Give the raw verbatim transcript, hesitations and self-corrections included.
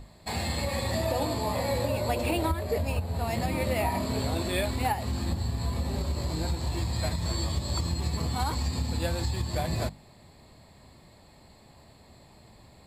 Don't, like, hang on to me so I know you're there. Hang on to you? Yes. You have a huge backpack. Huh? But you have this huge backpack.